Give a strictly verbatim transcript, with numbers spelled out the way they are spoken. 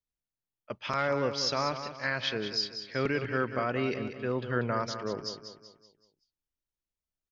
A pile of soft ashes coated her body and filled her nostrils.